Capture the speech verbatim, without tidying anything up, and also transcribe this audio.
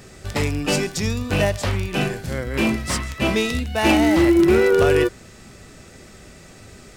Things you do that really hurts me bad, but it